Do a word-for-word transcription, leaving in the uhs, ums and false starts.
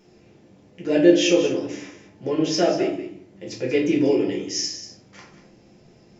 Garden Stroganoff, Monsunabe, and Spaghetti Bolognese.